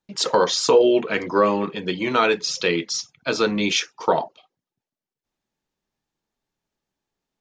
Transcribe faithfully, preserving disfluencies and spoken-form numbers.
Beets are sold and grown in the United States as a niche crop.